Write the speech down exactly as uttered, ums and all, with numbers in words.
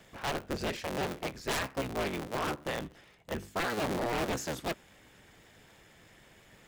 how to position them exactly where you want them. And furthermore, this is what